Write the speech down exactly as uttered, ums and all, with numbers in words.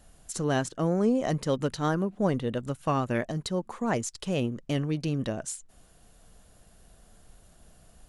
to last only until the time appointed of the Father, until Christ came and redeemed us.